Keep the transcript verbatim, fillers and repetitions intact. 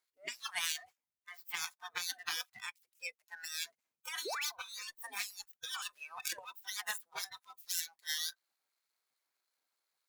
Nathan as Jasper rounded off to execute the command. Getting your bullets and hands, all of you, and we'll play this wonderful song, Paul.